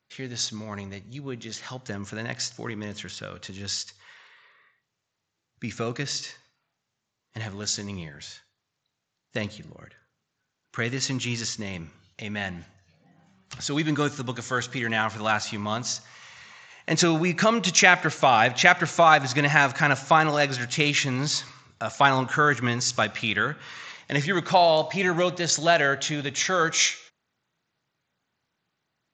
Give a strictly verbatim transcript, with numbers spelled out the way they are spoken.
here this morning, that you would just help them for the next forty minutes or so to just be focused and have listening ears. Thank you, Lord. Pray this in Jesus' name. Amen. So we've been going through the book of First Peter now for the last few months. And so we come to chapter five. Chapter five is going to have kind of final exhortations, uh, final encouragements by Peter. And if you recall, Peter wrote this letter to the church